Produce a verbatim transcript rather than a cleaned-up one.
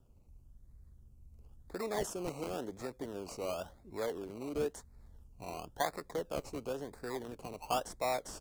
Pretty nice in the hand. The jimping is uh, right where you need it. Uh, pocket clip actually doesn't create any kind of hot spots.